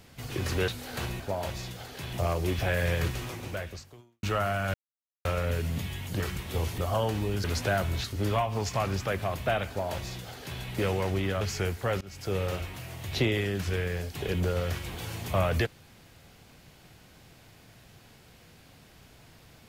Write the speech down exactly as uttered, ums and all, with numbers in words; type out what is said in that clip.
exhibit cloths. Uh, we've had back to school drive, uh, the, the homeless and established. We've also started this thing called Thata Cloths, you know, where we uh, send presents to kids and, and uh, uh, different